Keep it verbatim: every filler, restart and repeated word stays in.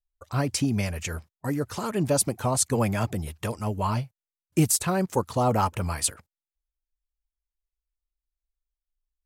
I T manager, are your cloud investment costs going up and you don't know why? It's time for Cloud Optimizer.